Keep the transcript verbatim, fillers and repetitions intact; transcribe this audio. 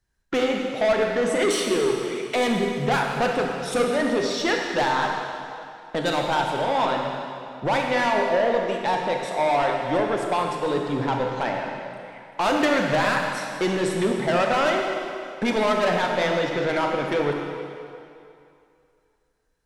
big part of this issue. And that, but to, so then to shift that, and then I'll pass it on, right now all of the ethics are you're responsible if you have a plan. Under that, in this new paradigm, people aren't going to have families because they're not going to feel